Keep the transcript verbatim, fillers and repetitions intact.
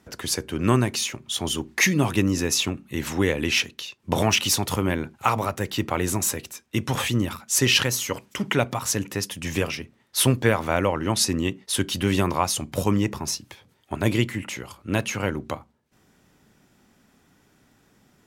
que cette non-action, sans aucune organisation, est vouée à l'échec. Branches qui s'entremêlent, arbres attaqués par les insectes, et pour finir, sécheresse sur toute la parcelle test du verger. Son père va alors lui enseigner ce qui deviendra son premier principe, en agriculture, naturelle ou pas.